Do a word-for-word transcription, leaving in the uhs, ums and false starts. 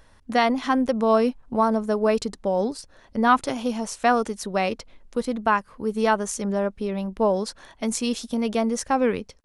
Then hand the boy one of the weighted balls, and after he has felt its weight, put it back with the other similar appearing balls and see if he can again discover it.